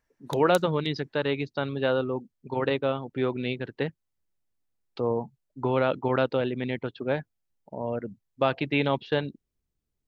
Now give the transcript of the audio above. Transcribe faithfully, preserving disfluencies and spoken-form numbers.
घोड़ा तो हो नहीं सकता, रेगिस्तान में ज्यादा लोग घोड़े का उपयोग नहीं करते। तो घोड़ा घोड़ा तो एलिमिनेट हो चुका है। और बाकी तीन ऑप्शन